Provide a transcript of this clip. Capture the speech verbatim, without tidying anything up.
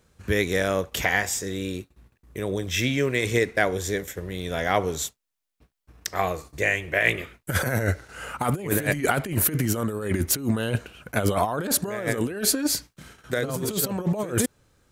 Big L, Cassidy. You know, when G Unit hit, that was it for me. Like I was, I was gang banging. I think fifty, I think fifty's underrated too, man. As an artist, bro, man. As a lyricist, that's no, some of the bars.